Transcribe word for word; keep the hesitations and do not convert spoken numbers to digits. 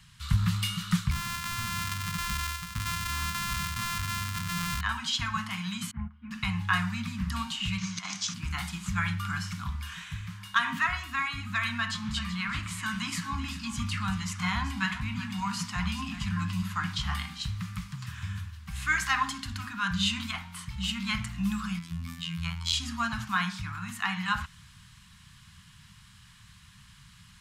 I will share what I listen to, and I really don't usually like to do that. It's very personal. I'm very, very, very much into lyrics, so this won't be easy to understand, but really worth studying if you're looking for a challenge. First, I wanted to talk about Juliette, Juliette Noureddine. Juliette, she's one of my heroes. I love